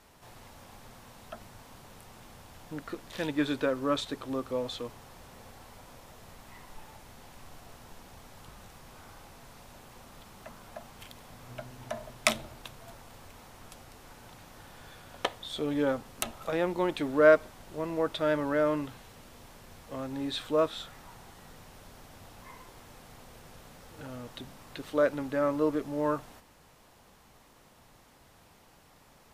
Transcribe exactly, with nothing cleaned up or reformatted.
Kind of gives it that rustic look also. So yeah, I am going to wrap one more time around on these fluffs uh, to, to flatten them down a little bit more.